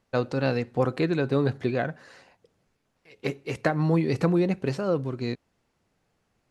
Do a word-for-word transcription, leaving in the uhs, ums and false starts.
la autora de por qué te lo tengo que explicar, e- está muy, está muy bien expresado porque